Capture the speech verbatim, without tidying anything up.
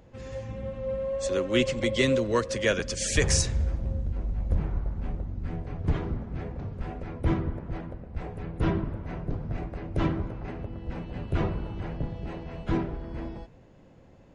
so that we can begin to work together to fix